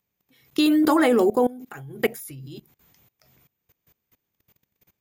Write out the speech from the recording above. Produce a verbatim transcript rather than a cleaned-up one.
見到你老公等的士